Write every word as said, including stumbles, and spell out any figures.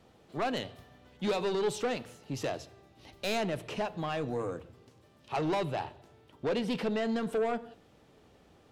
Run in it. You have a little strength, he says, and have kept my word. I love that. What does he commend them for?